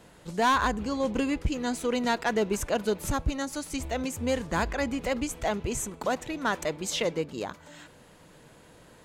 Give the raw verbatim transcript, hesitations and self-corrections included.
და ადგილობრივი ფინანსური ნაკადების, კერძოდ საფინანსო სისტემის მიერ დაკრედიტების ტემპის მკვეთრი მატების შედეგია.